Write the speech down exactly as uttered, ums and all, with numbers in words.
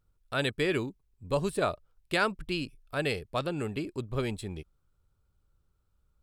అనే పేరు బహుశా క్యాంప్ టీ అనే పదం నుండి ఉద్భవించింది.